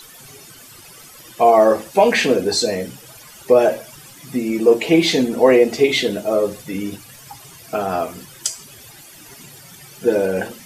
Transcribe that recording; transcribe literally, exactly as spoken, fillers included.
are functionally the same, but the location orientation of the um, the